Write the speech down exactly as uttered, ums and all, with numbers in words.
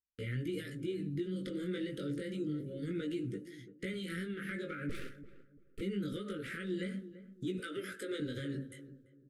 يعني دي دي دي النقطة مهمة اللي أنت قلتها دي ومهمة جدا. تاني أهم حاجة بعد إن غطا الحلة يبقى محكم الغلق.